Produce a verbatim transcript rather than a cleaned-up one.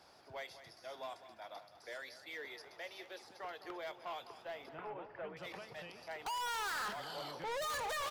situation is no laughing matter. Very serious. And many of us are trying to do our part to stay in the cause, so we need some entertainment. Ah!